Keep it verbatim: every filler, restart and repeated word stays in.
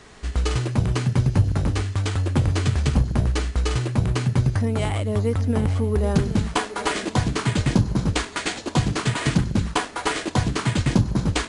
Kun jij de ritme voelen?